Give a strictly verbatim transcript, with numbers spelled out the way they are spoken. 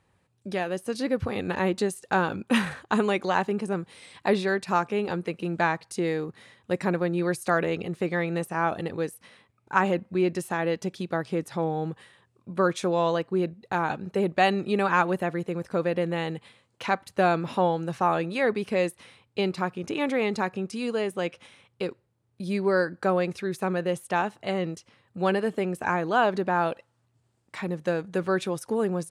Yeah, that's such a good point, and I just, um, I'm, like, laughing 'cause I'm as you're talking, I'm thinking back to, like, kind of when you were starting and figuring this out, and it was I had we had decided to keep our kids home, virtual, like, we had, um they had been, you know, out with everything with COVID and then kept them home the following year because in talking to Andrea and talking to you, Liz, like, it you were going through some of this stuff, and one of the things I loved about kind of the the virtual schooling was